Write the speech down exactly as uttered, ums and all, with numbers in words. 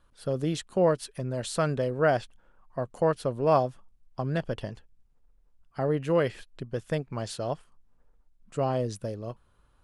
So these courts in their Sunday rest are courts of love, omnipotent. I rejoice to bethink myself, dry as they look,